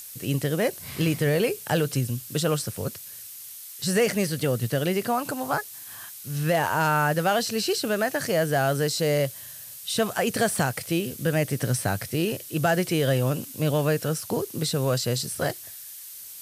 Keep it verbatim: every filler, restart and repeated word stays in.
אינטרנט, ליטרלי, על אוטיזם, בשלוש שפות, שזה הכניס אותי עוד יותר לדיכאון כמובן, והדבר השלישי שבאמת הכי עזר זה שהתרסקתי, באמת התרסקתי, איבדתי היריון מרוב ההתרסקות בשבוע שש עשרה,